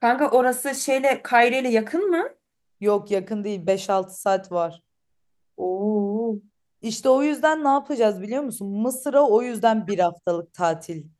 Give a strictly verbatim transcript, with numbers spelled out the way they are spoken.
Kanka orası şeyle Kayre ile yakın mı? Yok, yakın değil, beş altı saat var. Oo. İşte o yüzden ne yapacağız biliyor musun? Mısır'a o yüzden bir haftalık tatil